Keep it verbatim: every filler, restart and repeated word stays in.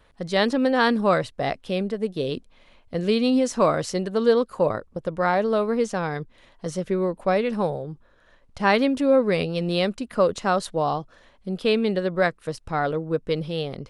A gentleman on horseback came to the gate, and leading his horse into the little court, with the bridle over his arm, as if he were quite at home, tied him to a ring in the empty coach-house wall, and came into the breakfast parlour, whip in hand.